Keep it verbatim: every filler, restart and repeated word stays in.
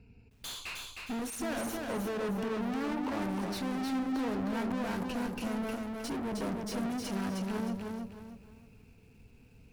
Musaf obedo dul ma okonyo cing dul ma gua kekene ci gudok cing cargi.